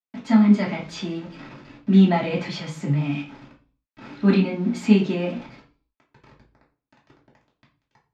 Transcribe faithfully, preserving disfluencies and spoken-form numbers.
정한 자같이 미말에 두셨음에 우리는 세계